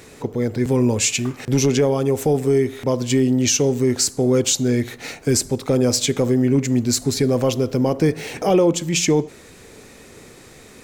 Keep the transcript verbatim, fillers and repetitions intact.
pojętej wolności. Dużo działań ofowych, bardziej niszowych, społecznych, spotkania z ciekawymi ludźmi, dyskusje na ważne tematy, ale oczywiście od